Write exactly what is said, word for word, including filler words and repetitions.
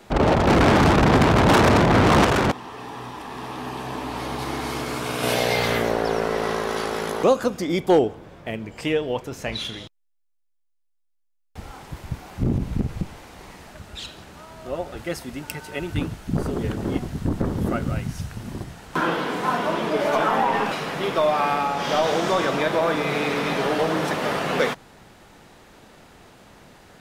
Welcome to Ipoh and the Clearwater Sanctuary. Well, I guess we didn't catch anything, so we have to eat fried rice. 呢度啊，有好多樣嘢都可以好好食嘅。